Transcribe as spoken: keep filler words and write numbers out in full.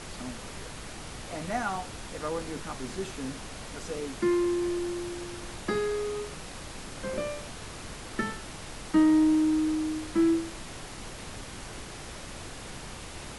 And now, if I were to do a composition, let's say,